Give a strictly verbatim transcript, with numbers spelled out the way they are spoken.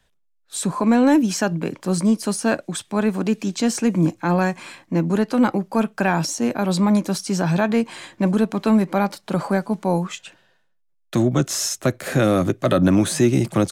Suchomilné výsadby, to zní, co se úspory vody týče, slibně, ale nebude to na úkor krásy a rozmanitosti zahrady, nebude potom vypadat trochu jako poušť? To vůbec tak vypadat nemusí. Konec